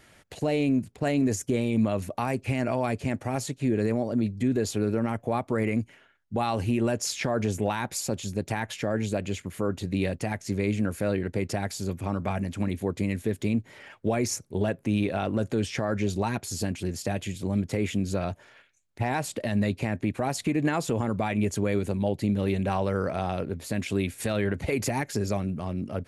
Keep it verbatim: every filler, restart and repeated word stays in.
playing playing this game of I can't, oh, I can't prosecute, or they won't let me do this, or they're not cooperating, while he lets charges lapse, such as the tax charges I just referred to, the uh, tax evasion or failure to pay taxes of Hunter Biden in twenty fourteen and fifteen. Weiss let the uh, let those charges lapse, essentially. The statutes of limitations uh, passed, and they can't be prosecuted now. So Hunter Biden gets away with a multi-million dollar, uh, essentially, failure to pay taxes on on a